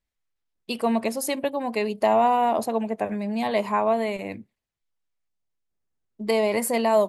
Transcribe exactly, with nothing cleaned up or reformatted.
Y como que eso siempre como que evitaba, o sea, como que también me alejaba de, de ver ese lado.